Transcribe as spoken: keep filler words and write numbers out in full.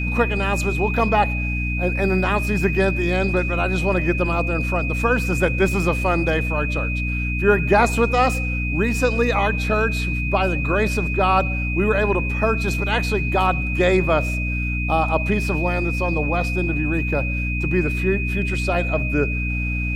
quick announcements. We'll come back and, and announce these again at the end, but, but I just want to get them out there in front. The first is that this is a fun day for our church. If you're a guest with us, recently our church, by the grace of God, we were able to purchase, but actually God gave us uh, a piece of land that's on the west end of Eureka to be the fu- future site of the